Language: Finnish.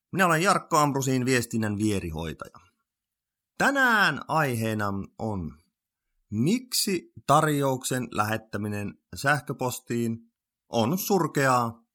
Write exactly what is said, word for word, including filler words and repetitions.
Minä olen Jarkko Ambrosin viestinnän vierihoitaja. Tänään aiheena on, miksi tarjouksen lähettäminen sähköpostiin on surkeaa